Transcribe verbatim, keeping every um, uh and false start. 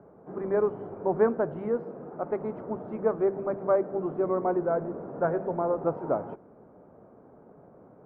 Nos primeiros noventa dias, até que a gente consiga ver como é que vai conduzir a normalidade da retomada da cidade.